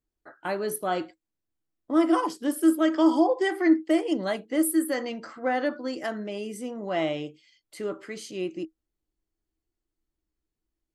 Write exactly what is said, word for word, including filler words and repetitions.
I was like, oh my gosh, this is like a whole different thing. Like, this is an incredibly amazing way to appreciate the